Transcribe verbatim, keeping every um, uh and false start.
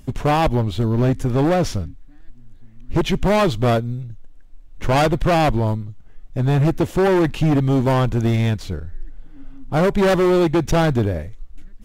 problems that relate to the lesson. Hit your pause button, try the problem, and then hit the forward key to move on to the answer. I hope you have a really good time today.